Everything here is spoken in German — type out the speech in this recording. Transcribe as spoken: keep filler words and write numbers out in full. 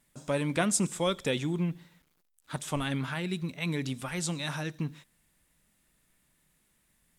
bei dem ganzen Volk der Juden hat von einem heiligen Engel die Weisung erhalten,